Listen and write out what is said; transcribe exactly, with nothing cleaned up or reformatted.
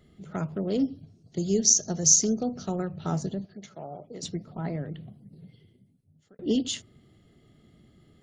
properly, the use of a single color positive control is required. For each